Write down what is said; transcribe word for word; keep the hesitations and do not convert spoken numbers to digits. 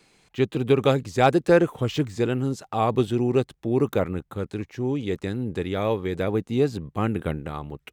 چِتردُرگاہٕک زیادٕ تر خۄشِک ضِلعن ہٕنٛز آبہٕ ضروٗرت پوٗرٕ کرنہٕ خٲطرٕ چھُ ییٚتٮ۪ن دٔریاو ویداوتی یس بنٛڈ گنڈنہٕ آمُت۔